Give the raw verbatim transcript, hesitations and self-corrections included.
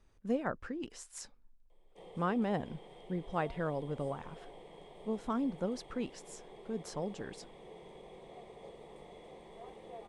"They are priests." "My men," replied Harold with a laugh, "will find those priests good soldiers."